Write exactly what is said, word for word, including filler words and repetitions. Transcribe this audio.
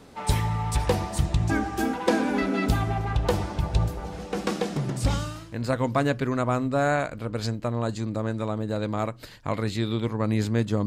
Ens acompanya, per una banda, representant a l'Ajuntament de l'Ametlla de Mar, el regidor d'Urbanisme, Joan